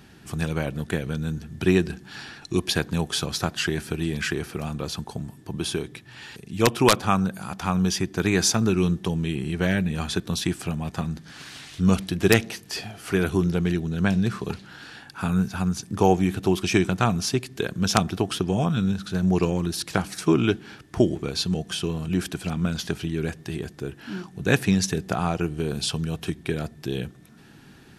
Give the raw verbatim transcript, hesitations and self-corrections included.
från hela världen och även en bred uppsättning också av statschefer, regeringschefer och andra som kom på besök. Jag tror att han, att han med sitt resande runt om i, i världen, jag har sett någon siffra om att han mötte direkt flera hundra miljoner människor. Han, han gav ju katolska kyrkan ett ansikte, men samtidigt också var han en ska säga, moraliskt kraftfull påve som också lyfte fram mänskliga fri- och rättigheter. Mm. Och där finns det ett arv som jag tycker att eh,